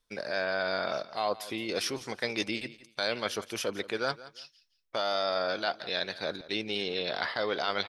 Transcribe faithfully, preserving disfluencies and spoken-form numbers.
آه، اقعد فيه اشوف مكان جديد، فاهم؟ ما شفتوش قبل كده. فلا يعني خليني احاول اعمل